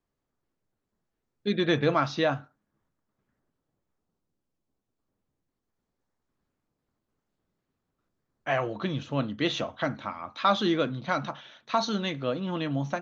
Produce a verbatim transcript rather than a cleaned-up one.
对对对，德玛西亚。哎，我跟你说，你别小看他啊，他是一个，你看他他是那个英雄联盟三